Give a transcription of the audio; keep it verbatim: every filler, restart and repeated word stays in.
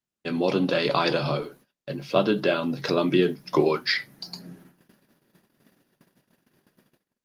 in modern-day Idaho and flooded down the Columbia Gorge.